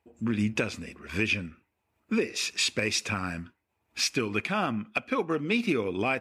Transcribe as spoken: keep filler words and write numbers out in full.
really does need revision. This Space Time. Still to come, a Pilbara meteor lights